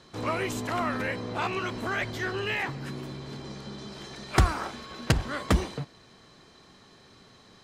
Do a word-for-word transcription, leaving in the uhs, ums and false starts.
Bloody started! I'm gonna break your neck!